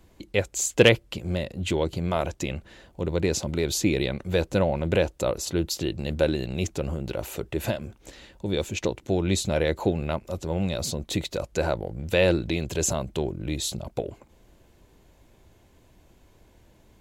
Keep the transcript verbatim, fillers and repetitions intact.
ett streck med Joakim Martin, och det var det som blev serien Veteraner berättar slutstriden i Berlin nittonhundrafyrtiofem. Och vi har förstått på lyssnarreaktionerna att det var många som tyckte att det här var väldigt intressant att lyssna på.